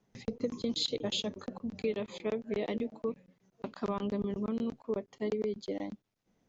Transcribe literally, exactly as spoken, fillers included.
afite byinshi ashaka kubwira Flavia ariko akabangamirwa n'uko batari begeranye